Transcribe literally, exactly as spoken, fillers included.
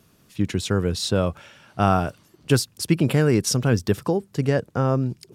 future service. So uh, just speaking candidly, it's sometimes difficult to get um,